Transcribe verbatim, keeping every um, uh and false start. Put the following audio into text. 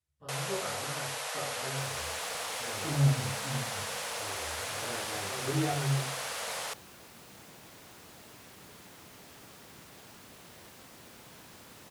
ตอนนั้นก็สามารถปรับได้หรือยัง